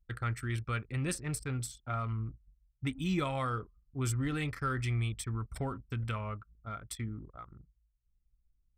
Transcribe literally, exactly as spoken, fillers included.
the countries, but in this instance, um, the E R was really encouraging me to report the dog uh, to um,